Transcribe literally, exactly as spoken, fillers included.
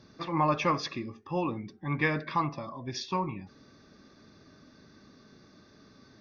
Malachowski of Poland and Gerd Kanter of Estonia.